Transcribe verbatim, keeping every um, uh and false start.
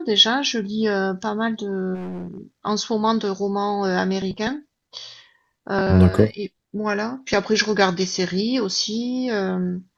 Déjà, je lis euh, pas mal de, en ce moment de romans euh, américains. Euh, D'accord. et voilà. Puis après, je regarde des séries aussi. euh,